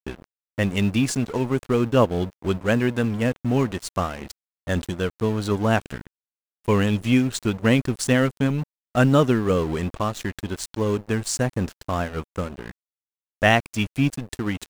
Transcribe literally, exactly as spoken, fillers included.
An indecent overthrow doubled would render them yet more despised, and to their foes a laughter. For in view stood rank of seraphim, another row in posture to explode their second fire of thunder. Back defeated to return.